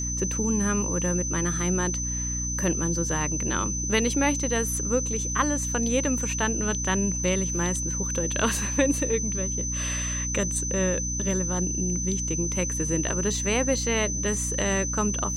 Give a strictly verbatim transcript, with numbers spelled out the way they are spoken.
zu tun haben oder mit meiner Heimat, könnte man so sagen, genau. Wenn ich möchte, dass wirklich alles von jedem verstanden wird, dann wähle ich meistens Hochdeutsch aus, wenn es irgendwelche ganz äh, relevanten, wichtigen Texte sind. Aber das Schwäbische, das äh, kommt oft